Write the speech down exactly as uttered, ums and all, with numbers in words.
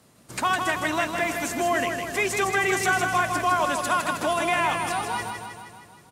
Contact me left base this morning. Feast on radio silent by tomorrow. There's talk of pulling out.